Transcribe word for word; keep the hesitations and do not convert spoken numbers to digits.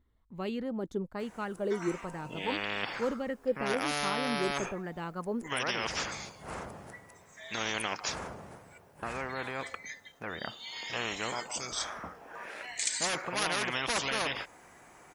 வயிறு மற்றும் கை கால்களில் இருப்பதாகவும் ஒருவருக்கு தலையில் காயம் ஏற்பட்டுள்ளதாகவும் No, you're not. Now they're ready up. There we go. There you go. Options. Alright, come on, hurry the fuck up.